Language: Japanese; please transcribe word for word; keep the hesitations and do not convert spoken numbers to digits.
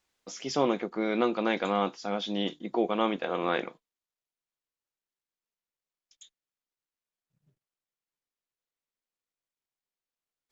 好きそうな曲なんかないかなって探しに行こうかなみたいなのないの？